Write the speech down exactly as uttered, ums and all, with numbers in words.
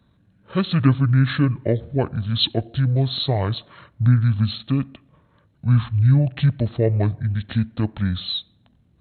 Has the definition of what is its optimal size been revisited, with new key performance indicator placed?